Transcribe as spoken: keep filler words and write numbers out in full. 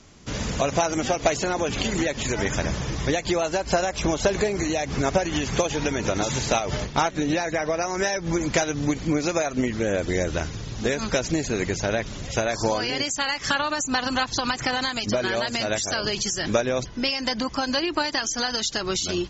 حالا فرض مثال پیسه نباشه یک چیز بخره و یکی وضعیت سرکش مستل کنیم که یک نفر تا شده میتونه از ساو هر یک یک آدم میای که موزه برد میگردن دیگه کس نیست دیگه سرک سرک وانی یعنی سرک خراب است مردم رفت آمد کردن نمیتونن نمیتونن سودای چیزه بله میگن در دکانداری باید حوصله داشته باشی